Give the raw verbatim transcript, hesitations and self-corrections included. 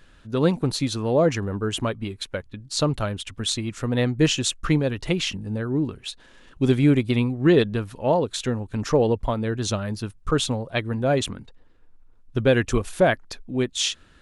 Delinquencies of the larger members might be expected sometimes to proceed from an ambitious premeditation in their rulers, with a view to getting rid of all external control upon their designs of personal aggrandizement, the better to effect which